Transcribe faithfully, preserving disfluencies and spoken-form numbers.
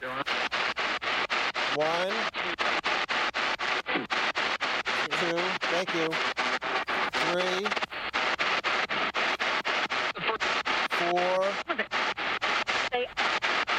One. Two. Thank you. Three. Four.